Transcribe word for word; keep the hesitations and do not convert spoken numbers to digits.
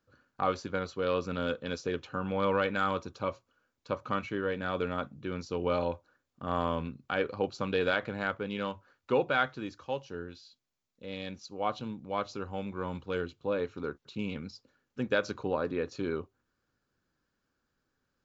obviously Venezuela is in a in a state of turmoil right now. It's a tough tough country right now. They're not doing so well. Um, I hope someday that can happen. You know, go back to these cultures and watch them watch their homegrown players play for their teams. I think that's a cool idea too.